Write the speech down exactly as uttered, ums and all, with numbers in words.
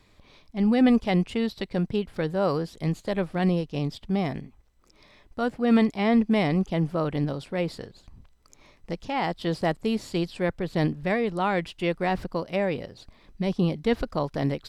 and women can choose to compete for those instead of running against men. Both women and men can vote in those races. The catch is that these seats represent very large geographical areas, making it difficult and expensive